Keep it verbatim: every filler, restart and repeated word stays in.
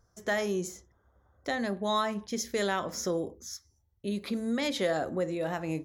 days. Don't know why, just feel out of sorts. You can measure whether you're having a